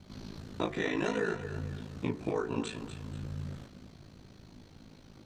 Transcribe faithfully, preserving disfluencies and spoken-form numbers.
Okay, another important